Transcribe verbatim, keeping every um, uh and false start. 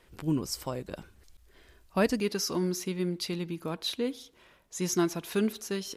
Bonusfolge. Heute geht es um Sevim Çelebi-Göçlich. Sie ist neunzehnhundertfünfzig